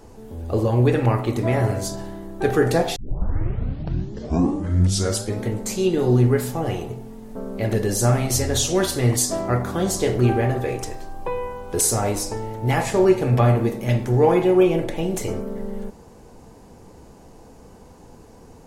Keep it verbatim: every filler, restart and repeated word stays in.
Along with the market demands, the production has been continually refined, and the designs and assortments are constantly renovated. Besides, naturally combined with embroidery and painting,